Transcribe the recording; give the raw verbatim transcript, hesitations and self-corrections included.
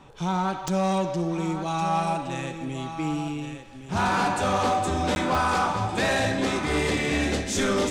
Hot dog Dooley-Wah, let me be. Hot dog Dooley-Wah, let me be. Shoes